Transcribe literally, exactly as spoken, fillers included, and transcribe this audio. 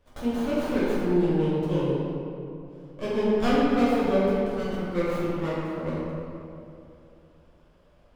consistency you maintain, and an unprecedented controversy brought forth.